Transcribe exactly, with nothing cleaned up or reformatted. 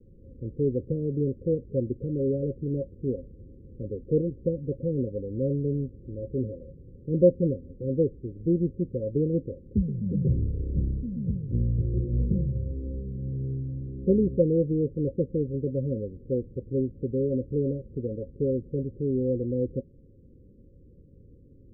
until the Caribbean court can become a reality next year. And they couldn't stop the carnival in London's Notting Hill. I'm Betsy Miles, and this is B B C Caribbean Report. Police and aviation officials in the Bahamas searched the police today in a plane accident that killed twenty-two-year-old American